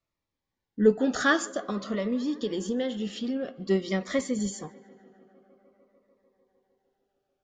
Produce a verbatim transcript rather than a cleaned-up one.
Le contraste entre la musique et les images du film devient très saisissant.